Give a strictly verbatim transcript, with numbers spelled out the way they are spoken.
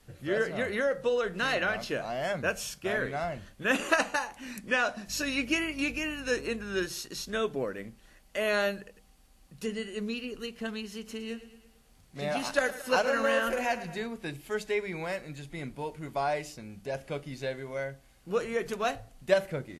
You're you're you're at Bullard Knight, aren't you? I am. That's scary. Now, so you get it, you get into the into the snowboarding, and did it immediately come easy to you? Man, did you start flipping around? I don't know around? if it had to do with the first day we went and just being bulletproof ice and death cookies everywhere. What? You to what? Death cookies.